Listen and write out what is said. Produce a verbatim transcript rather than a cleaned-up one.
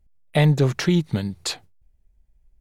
End of treatment.